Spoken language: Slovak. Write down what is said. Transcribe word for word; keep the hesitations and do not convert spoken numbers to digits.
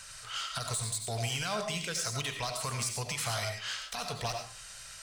Ako som spomínal, týkať sa bude platformy Spotify. Táto platforma